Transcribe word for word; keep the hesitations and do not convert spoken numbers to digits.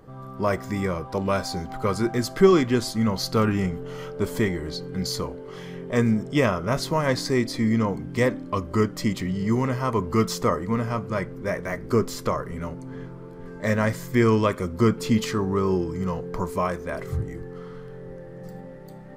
like the uh, the lessons, because it's purely just, you know, studying the figures and so. And yeah, that's why I say to, you know, get a good teacher. You want to have a good start. You want to have like that, that good start, you know. And I feel like a good teacher will, you know, provide that for you.